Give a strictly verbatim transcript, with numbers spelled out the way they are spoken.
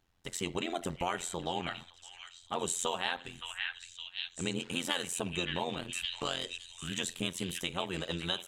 Like, see, Woody went to Barcelona. I was so happy. I mean, he, he's had some good moments, but you just can't seem to stay healthy, and that's